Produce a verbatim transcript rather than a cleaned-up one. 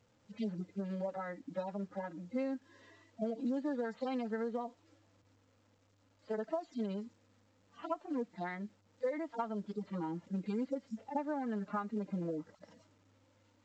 between what our Java products do and what users are saying as a result. So the question is, how can we turn thirty thousand tickets a month into research that everyone in the company can work with?